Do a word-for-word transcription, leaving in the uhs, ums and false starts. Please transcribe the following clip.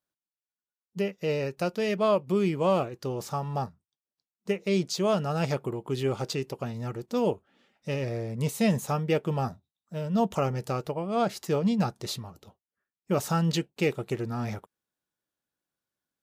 で、えー、例えば V は、えっと、さんまん。で、H はななひゃくろくじゅうはちとかになると、えー、にせんさんびゃくまんのパラメータとかが必要になってしまうと。要は さんじゅっケーかけるななひゃく。